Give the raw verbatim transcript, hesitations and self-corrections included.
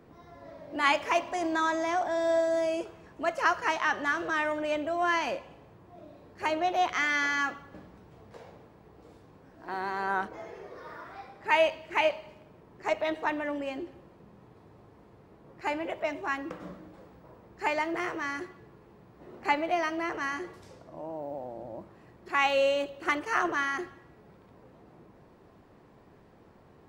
ไหนใครตื่นนอนแล้วเอ่ยเมื่อเช้าใครอาบน้ำมาโรงเรียนด้วยใครไม่ได้อาบอ่าใครใครใครแปรงฟันมาโรงเรียนใครไม่ได้แปรงฟันใครล้างหน้ามาใครไม่ได้ล้างหน้ามาโอ้ใครทานข้าวมา